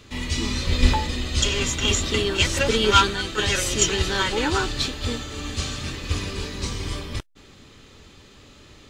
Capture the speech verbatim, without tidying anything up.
Такие вот стриженные красивые заборчики.